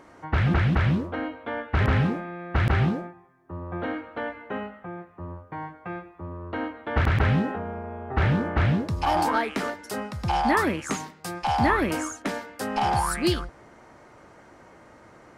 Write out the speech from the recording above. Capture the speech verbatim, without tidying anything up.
I like it. Nice. Nice. Sweet.